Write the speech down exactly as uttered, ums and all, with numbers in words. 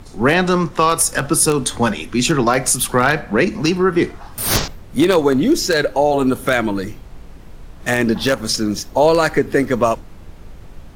Random Thoughts episode twenty. Be sure to like, subscribe, rate, and leave a review. You know, when you said All in the Family and the Jeffersons, all I could think about